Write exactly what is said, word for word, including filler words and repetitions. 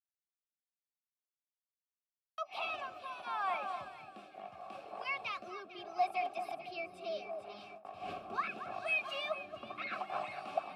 Camouflage! Where'd that loopy lizard disappear to? What? Where'd you?